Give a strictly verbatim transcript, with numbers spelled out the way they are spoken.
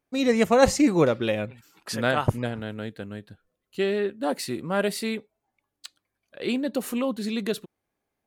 εκατομμύρια διαφορά σίγουρα πλέον. Ναι, ναι, ναι, εννοείται, εννοείται. Και εντάξει, μ' αρέσει. Είναι το flow της λίγκας που